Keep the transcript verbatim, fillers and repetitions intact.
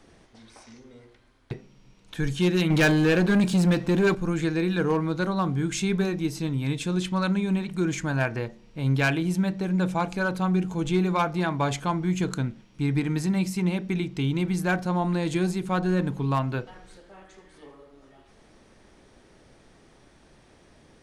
Türkiye'de engellilere dönük hizmetleri ve projeleriyle rol model olan Büyükşehir Belediyesi'nin yeni çalışmalarına yönelik görüşmelerde engelli hizmetlerinde fark yaratan bir Kocaeli var diyen Başkan Büyükakın, birbirimizin eksiğini hep birlikte yine bizler tamamlayacağız ifadelerini kullandı.